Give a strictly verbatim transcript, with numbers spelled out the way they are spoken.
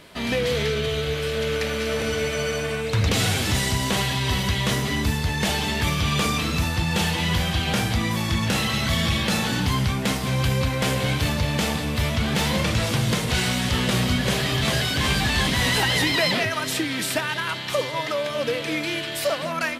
初めは小さな炎でそれ